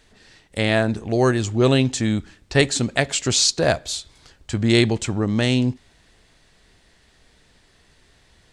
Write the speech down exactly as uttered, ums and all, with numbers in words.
And Lord is willing to take some extra steps to be able to remain